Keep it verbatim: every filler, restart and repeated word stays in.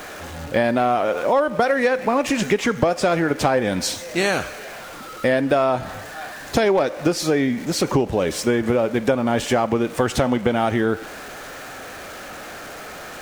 And uh, or better yet, why don't you just get your butts out here to tight ends? Yeah. And uh, tell you what, this is a this is a cool place. They've uh, they've done a nice job with it. First time we've been out here.